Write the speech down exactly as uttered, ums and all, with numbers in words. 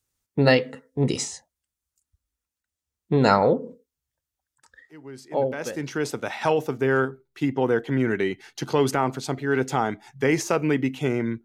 like this. Now, it was in open. the best interest of the health of their people, their community, to close down for some period of time. They suddenly became